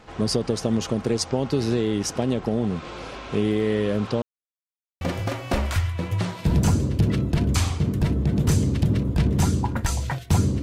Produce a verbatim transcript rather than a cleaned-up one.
Nosotros estamos con tres puntos y España con uno. Y entonces